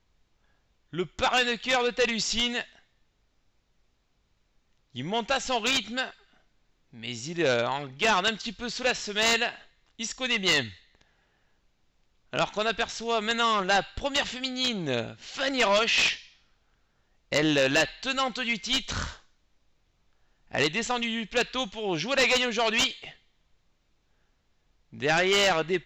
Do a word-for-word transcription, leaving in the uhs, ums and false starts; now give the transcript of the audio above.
Le parrain de cœur de Talucine. Il monte à son rythme, mais il en garde un petit peu sous la semelle. Il se connaît bien. Alors qu'on aperçoit maintenant la première féminine, Fanny Roche. Elle, la tenante du titre. Elle est descendue du plateau pour jouer la gagne aujourd'hui. Derrière, des